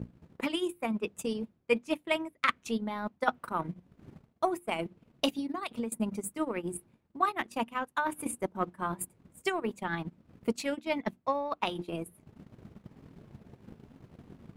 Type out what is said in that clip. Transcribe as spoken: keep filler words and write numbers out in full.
please send it to the giflings at gmail dot com. Also, if you like listening to stories, why not check out our sister podcast, Storytime, for children of all ages.